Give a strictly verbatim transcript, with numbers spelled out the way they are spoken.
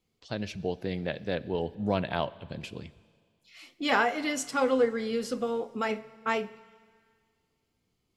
replenishable thing that, that will run out eventually. Yeah, it is totally reusable. My, I